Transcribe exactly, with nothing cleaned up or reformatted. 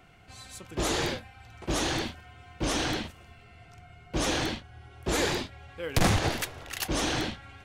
Something there. There it is.